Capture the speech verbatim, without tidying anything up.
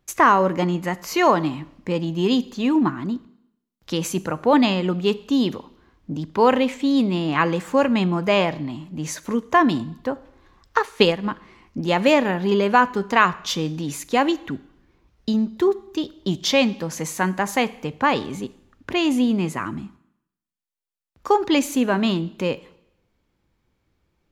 sta Organizzazione per i diritti umani, che si propone l'obiettivo di porre fine alle forme moderne di sfruttamento, afferma di aver rilevato tracce di schiavitù in tutti i centosessantasette paesi presi in esame. Complessivamente